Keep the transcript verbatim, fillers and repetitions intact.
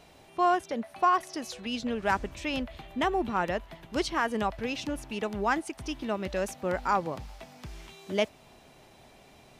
first and fastest regional rapid train Namo Bharat, which has an operational speed of one hundred sixty kilometers per hour. Let